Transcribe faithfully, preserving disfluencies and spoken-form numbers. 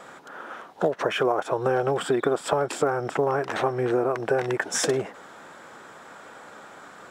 all pressure light on there, and also you've got a side stand light. If I move that up and down you can see